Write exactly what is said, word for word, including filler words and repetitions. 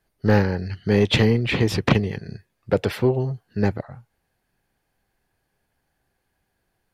Man may change his opinion, but the fool never.